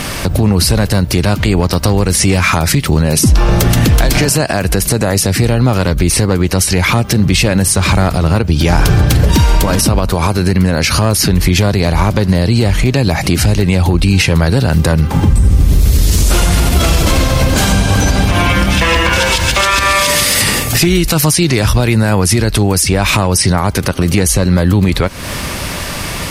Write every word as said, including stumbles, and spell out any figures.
تكون سنة انطلاق وتطور السياحة في تونس. الجزائر تستدعي سفير المغرب بسبب تصريحات بشأن الصحراء الغربية. وإصابة عدد من الأشخاص في انفجار ألعاب نارية خلال احتفال يهودي شمال لندن. في تفاصيل أخبارنا، وزيرة السياحة والصناعات التقليدية سلمى اللومي